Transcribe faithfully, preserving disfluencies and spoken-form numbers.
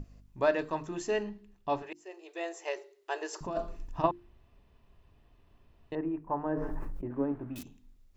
but the confusion of recent events has underscored how necessary commerce is going to be.